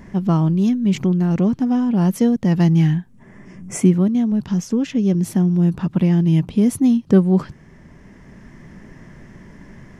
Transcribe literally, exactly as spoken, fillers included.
волне Международного радио Тайваня. Сегодня мы послушаем самые популярные песни двух